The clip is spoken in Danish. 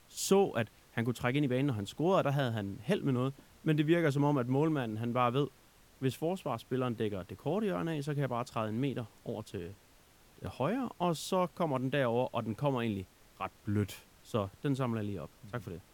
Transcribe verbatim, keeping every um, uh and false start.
så, at han kunne trække ind i banen, når han scorede, og der havde han held med noget. Men det virker som om, at målmanden, han bare ved, hvis forsvarsspilleren dækker det korte hjørne af, så kan jeg bare træde en meter over til det højre, og så kommer den derover, og den kommer egentlig ret blødt. Så den samler jeg lige op. Tak for det.